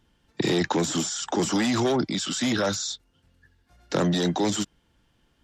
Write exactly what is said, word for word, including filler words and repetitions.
eh, con, sus, con su hijo y sus hijas, también con sus